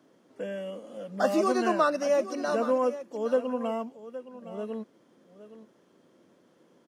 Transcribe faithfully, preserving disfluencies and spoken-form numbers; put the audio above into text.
ਅਸੀਂ ਉਹਦੇ ਤੋਂ ਮੰਗਦੇ ਆ ਕਿੰਨਾ ਜਦੋਂ ਉਹਦੇ ਕੋਲੋਂ ਨਾਮ ਉਹਦੇ ਕੋਲੋਂ ਉਹਦੇ ਕੋਲ